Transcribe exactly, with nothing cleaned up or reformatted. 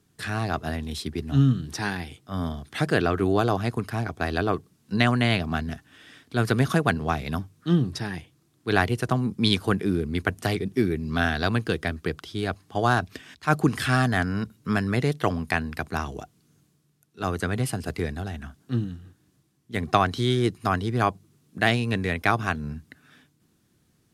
ค่ากับอะไรในชีวิตเนาะอืมใช่เออถ้าเกิดเรารู้ว่าเราให้คุณค่ากับอะไรแล้วเราแน่วแน่กับมันน่ะเราจะไม่ค่อยหวั่นไหวเนาะอืมใช่เวลาที่จะต้องมีคนอื่นมีปัจจัยอื่นๆมาแล้วมันเกิดการเปรียบเทียบเพราะว่าถ้าคุณค่านั้นมันไม่ได้ตรงกันกับเราอะเราจะไม่ได้สั่นสะเทือนเท่าไหร่เนาะอืมอย่างตอนที่ตอนที่พี่ท็อปได้เงินเดือน เก้าพัน